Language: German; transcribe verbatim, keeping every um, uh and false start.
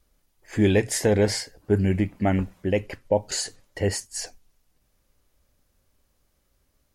Für letzteres benötigt man Blackbox-Tests.